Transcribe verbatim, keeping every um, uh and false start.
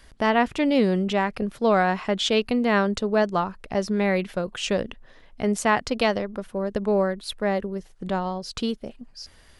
That afternoon, Jack and Flora had shaken down to wedlock as married folk should, and sat together before the board spread with the dolls' tea things.